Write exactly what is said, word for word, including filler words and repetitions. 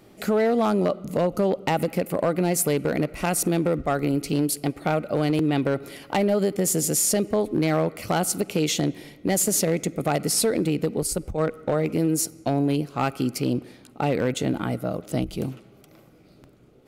Career-long vocal advocate for organized labor and a past member of bargaining teams and proud O N A member, I know that this is a simple, narrow classification necessary to provide the certainty that will support Oregon's only hockey team. I urge an aye vote. Thank you.